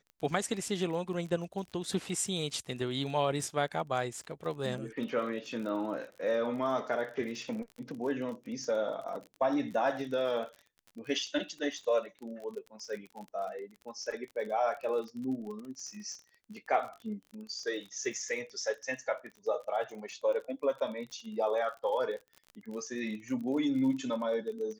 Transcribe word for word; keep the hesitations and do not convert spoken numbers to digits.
por mais que ele seja longo, ainda não contou o suficiente, entendeu? E uma hora isso vai acabar, isso que é o problema. Definitivamente não. É uma característica muito boa de One Piece, a, a qualidade da, do restante da história que o Oda consegue contar. Ele consegue pegar aquelas nuances de, não sei, seiscentos, setecentos capítulos atrás, de uma história completamente aleatória e que você julgou inútil na maioria das